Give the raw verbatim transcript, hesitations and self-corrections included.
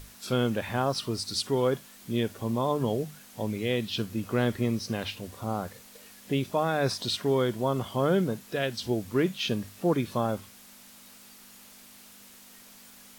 confirmed a house was destroyed near Pomonal on the edge of the Grampians National Park. The fires destroyed one home at Dadsville Bridge and forty-five